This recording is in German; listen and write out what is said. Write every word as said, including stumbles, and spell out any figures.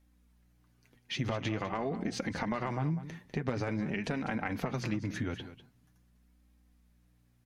Shivaji Rao ist ein Kameramann, der bei seinen Eltern ein einfaches Leben führt.